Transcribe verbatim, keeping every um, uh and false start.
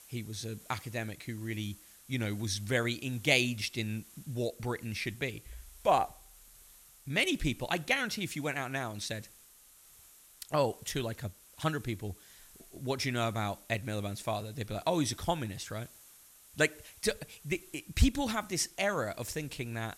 He was an academic who really, you know, was very engaged in what Britain should be. But many people, I guarantee if you went out now and said, oh, to like a hundred people, what do you know about Ed Miliband's father? They'd be like, oh, he's a communist, right? Like, to, the, it, people have this error of thinking that